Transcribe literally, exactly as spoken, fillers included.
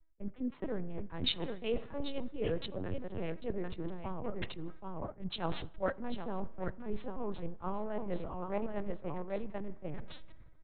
In considering it, I shall faithfully adhere to the method I have hitherto followed, and shall support myself, presupposing all that has already, that has already been advanced.